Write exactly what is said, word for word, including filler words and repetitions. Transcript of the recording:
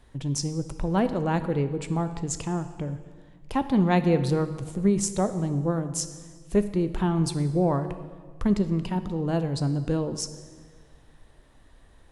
With the polite alacrity which marked his character, Captain Wragge observed the three startling words, fifty pounds reward, printed in capital letters on the bills.